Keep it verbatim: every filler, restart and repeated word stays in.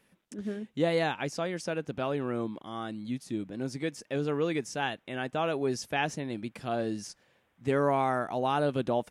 Mm-hmm. Yeah, yeah. I saw your set at the Belly Room on YouTube, and it was a good. It was a really good set, and I thought it was fascinating because there are a lot of adult